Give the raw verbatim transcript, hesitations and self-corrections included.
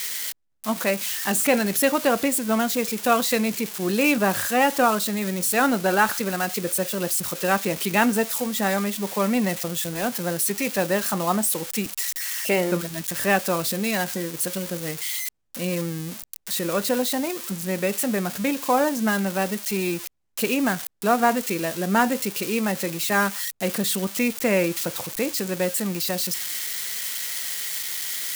אוקיי, אז כן, אני פסיכותרפיסטית, זה אומר שיש לי תואר שני טיפולי, ואחרי התואר השני וניסיון, עוד הלכתי ולמדתי בית ספר לפסיכותרפיה, כי גם זה תחום שהיום יש בו כל מיני פרשנויות, אבל עשיתי את הדרך הנורא מסורתית. כן. זאת אומרת, אחרי התואר השני, הלכתי בבית ספר כזה של עוד שלוש שנים, ובעצם במקביל כל הזמן עבדתי כאימא, לא עבדתי, למדתי כאימא את הגישה ההיקשרותית התפתחותית, שזה בעצם גישה ש...